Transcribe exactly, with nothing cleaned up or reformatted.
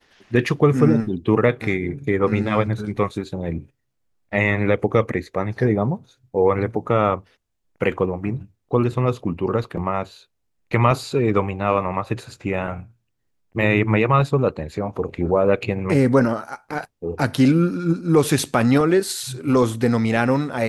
De hecho, ¿cuál fue la Mm, cultura que, que dominaba en ese entonces en el, en la época prehispánica, digamos, o en la época precolombina? ¿Cuáles son las culturas que más, que más eh, dominaban o más existían? Me, me llama eso la atención porque igual aquí en Eh, México. bueno, a- a- aquí l- los españoles los denominaron a